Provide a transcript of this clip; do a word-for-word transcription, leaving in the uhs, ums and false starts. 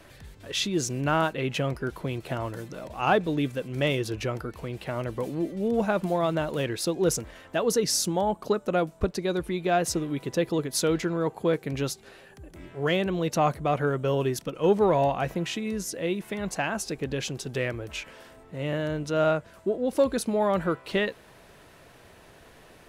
She is not a Junker Queen counter, though. I believe that Mei is a Junker Queen counter, but we'll have more on that later. So listen, that was a small clip that I put together for you guys so that we could take a look at Sojourn real quick and just randomly talk about her abilities. But overall, I think she's a fantastic addition to damage. And uh, we'll, we'll focus more on her kit